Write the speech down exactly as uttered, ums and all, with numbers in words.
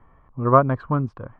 What about next Wednesday?